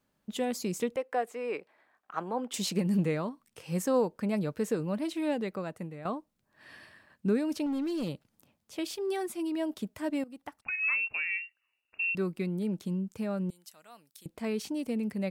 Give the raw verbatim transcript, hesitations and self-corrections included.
완주할 수 있을 때까지 안 멈추시겠는데요. 계속 그냥 옆에서 응원해 주셔야 될 것 같은데요. 노용식 님이 칠십 년생이면 기타 배우기 딱. 노규님, 김태원님처럼 기타의 신이 되는 그날